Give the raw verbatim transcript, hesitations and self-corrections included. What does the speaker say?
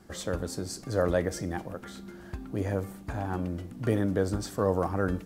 Our services is our legacy networks. We have um, been in business for over one hundred